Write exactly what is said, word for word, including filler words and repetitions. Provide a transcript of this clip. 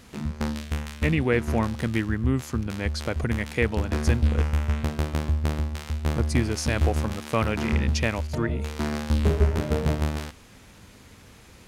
Any waveform can be removed from the mix by putting a cable in its input. Let's use a sample from the Phonogene in channel three.